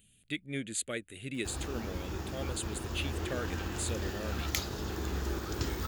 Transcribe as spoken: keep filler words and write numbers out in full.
Dick knew despite the hideous turmoil that Thomas was the chief target of the Southern Army.